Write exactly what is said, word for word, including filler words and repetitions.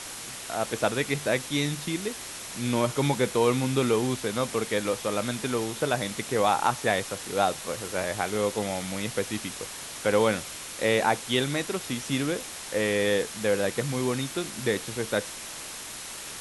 a pesar de que está aquí en Chile, no es como que todo el mundo lo use, ¿no? Porque lo, solamente lo usa la gente que va hacia esa ciudad, pues, o sea, es algo como muy específico. Pero bueno, eh, aquí el metro sí sirve, eh, de verdad que es muy bonito, de hecho se está